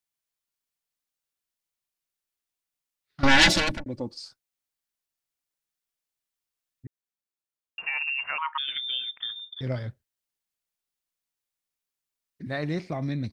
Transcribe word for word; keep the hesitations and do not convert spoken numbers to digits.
معلش انا في البطاطس. ايه رايك؟ لا اللي يطلع منك